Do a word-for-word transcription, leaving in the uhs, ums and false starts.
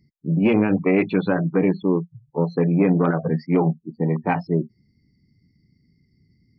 bien ante hechos adversos o cediendo a la presión que se les hace